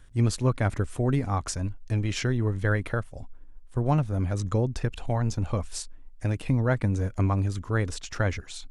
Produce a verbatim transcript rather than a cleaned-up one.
You must look after forty oxen, and be sure you are very careful, for one of them has gold-tipped horns and hoofs, and the king reckons it among his greatest treasures.